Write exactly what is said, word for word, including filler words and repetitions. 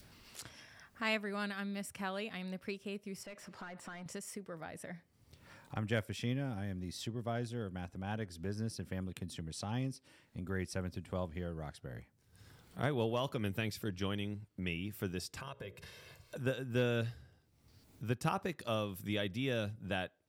Hi, everyone. I'm Miss Kelly. I'm the Pre-K through six Applied Sciences Supervisor. I'm Jeff Ashina. I am the Supervisor of Mathematics, Business, and Family Consumer Science in grades seven through twelve here at Roxbury. All right. Well, welcome, and thanks for joining me for this topic. The the the topic of the idea that